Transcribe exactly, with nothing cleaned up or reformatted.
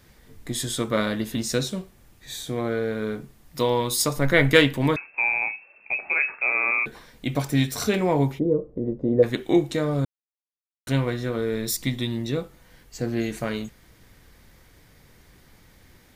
Que ce soit bah, les félicitations. Que ce soit. Euh, dans certains cas, un gars, pour moi. Il partait de très loin Rock Lee. Hein. Il, était, il avait aucun. On va dire, euh, skill de ninja. Ça avait. Enfin. Il...